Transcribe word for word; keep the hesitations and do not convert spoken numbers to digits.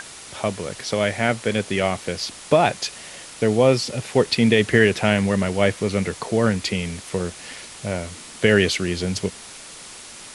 public. So I have been at the office, but there was a fourteen day period of time where my wife was under quarantine for uh, various reasons.